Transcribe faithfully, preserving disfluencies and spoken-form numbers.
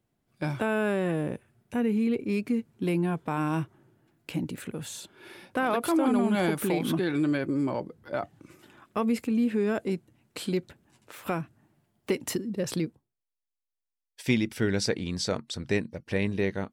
ja. der, der er det hele ikke længere bare candyfloss. Der, der kommer nogle, nogle af problemer. Forskellene med dem op. Ja. Og vi skal lige høre et klip fra den tid i deres liv. Philip føler sig ensom som den, der planlægger